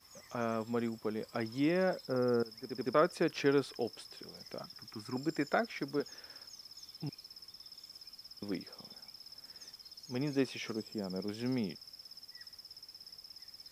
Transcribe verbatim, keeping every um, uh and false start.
е, в Маріуполі, а є е, депортація через обстріли. Так? Тобто зробити так, щоб виїхали. Мені здається, що росіяни розуміють,